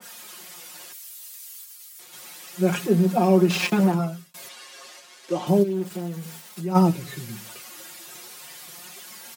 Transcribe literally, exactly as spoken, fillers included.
werd in het oude China de hal van jade genoemd.